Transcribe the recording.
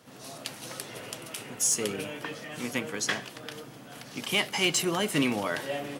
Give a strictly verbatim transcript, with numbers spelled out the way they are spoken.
Let's see. Let me think for a sec. You can't pay two life anymore.